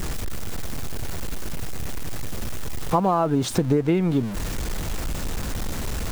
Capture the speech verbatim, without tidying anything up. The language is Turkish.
Ama abi işte dediğim gibi